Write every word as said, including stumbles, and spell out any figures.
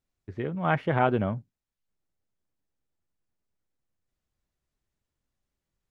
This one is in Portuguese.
Eu não acho errado, não.